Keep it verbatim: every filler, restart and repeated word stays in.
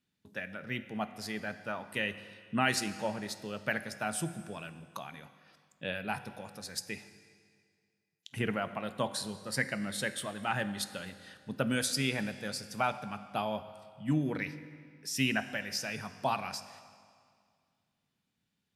riippumatta siitä, että okei, naisiin kohdistuu jo pelkästään sukupuolen mukaan jo lähtökohtaisesti hirveän paljon toksisuutta sekä myös seksuaalivähemmistöihin, mutta myös siihen, että jos et välttämättä ole juuri siinä pelissä ihan paras,